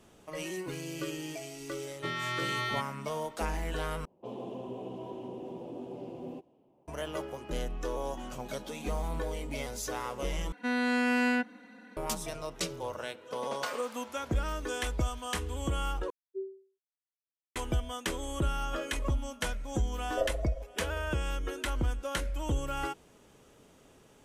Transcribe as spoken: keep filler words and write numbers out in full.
Vivir y cuando cae la nombre lo contesto, aunque tú y yo muy bien sabemos haciendo tipo recto. Pero tú estás grande, estás madura, pones madura, baby, cómo te cura. Yeah, mientras me tortura,